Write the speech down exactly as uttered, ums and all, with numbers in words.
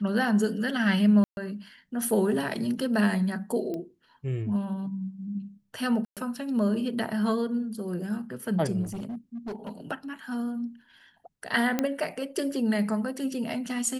nó dàn dựng rất là hay em ơi. Nó phối lại những cái bài nhạc cụ ờ, Ừ. theo một phong cách mới hiện đại hơn, rồi á, cái phần trình Ẩn diễn nó cũng bắt mắt hơn. À, bên cạnh cái chương trình này còn có chương trình Anh trai say